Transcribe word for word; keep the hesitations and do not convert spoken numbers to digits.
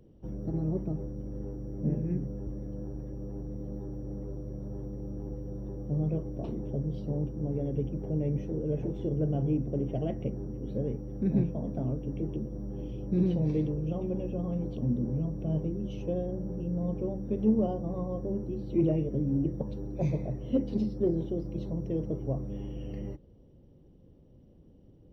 Tá mal voltar. Mm-hmm. On n'endort pas, les traditions. Moi, il y en avait qui prenaient une chose, la chaussure de la mariée pour aller faire la quête, vous savez, mm-hmm. en chantant tout et tout. Ils mm-hmm. sont mes douze ans, mes gens, ils sont douze ans pas riches, ils mangeons que noir en rôti sur la grille. Toutes espèces de choses qui se chantaient autrefois.